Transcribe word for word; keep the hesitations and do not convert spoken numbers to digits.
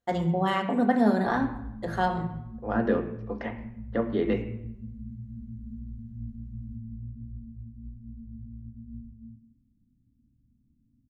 Gia đình cô A cũng được bất ngờ nữa, được không? Quá được, ok, chốt vậy đi.